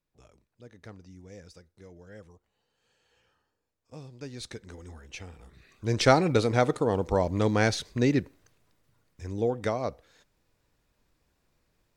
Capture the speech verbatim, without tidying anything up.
though. They could come to the U S, they could go wherever. Um, they just couldn't go anywhere in China. And China doesn't have a corona problem, no mask needed. And Lord God,